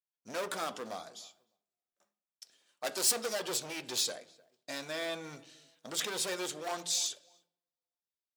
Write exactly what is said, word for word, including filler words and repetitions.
No compromise. All right, there's something I just need to say. And then I'm just going to say this once,